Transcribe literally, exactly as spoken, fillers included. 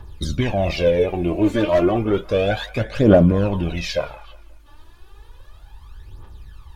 Bérengère ne reverra l'Angleterre qu'après la mort de Richard.